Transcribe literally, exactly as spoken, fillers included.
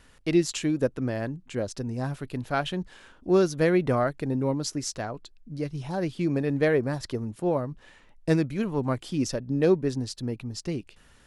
It is true that the man, dressed in the African fashion, was very dark and enormously stout, yet he had a human and very masculine form, and the beautiful Marquise had no business to make a mistake.